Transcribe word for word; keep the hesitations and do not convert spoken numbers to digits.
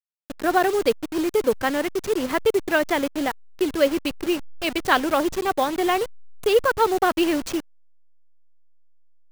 ଶୁକ୍ରବାର ମୁଁ ଦେଖିଥିଲି ଯେ ଦୋକାନରେ କିଛି ରିହାତି ବିକ୍ରୟ ଚାଲିଥିଲା, କିନ୍ତୁ ଏହି ବିକ୍ରି ଏବେ ଚାଲୁ ରହିଛି ନା ବନ୍ଦ ହେଲାଣି, ସେଇ କଥା ମୁଁ ଭାବି ହେଉଛି।